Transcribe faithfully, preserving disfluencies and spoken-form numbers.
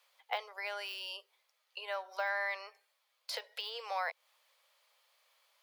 and really, you know, learn to be more